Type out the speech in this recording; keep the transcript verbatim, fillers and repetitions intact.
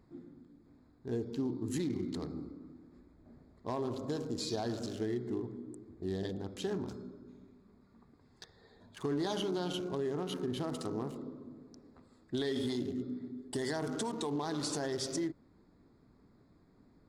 ε, του βίου των. Όλος δεν θυσιάζει τη ζωή του για ένα ψέμα. Σχολιάζοντας, ο Ιερός Χρυσόστομος λέγει: και γαρ τούτο μάλιστα εστί